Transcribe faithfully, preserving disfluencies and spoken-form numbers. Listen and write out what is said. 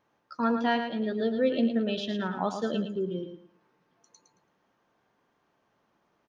Contact and delivery information are also included.